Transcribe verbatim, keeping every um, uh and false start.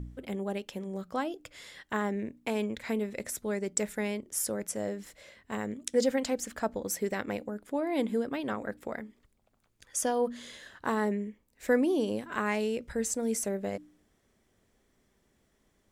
and what it can look like, um, and kind of explore the different sorts of, um, the different types of couples who that might work for and who it might not work for. So um, for me, I personally serve it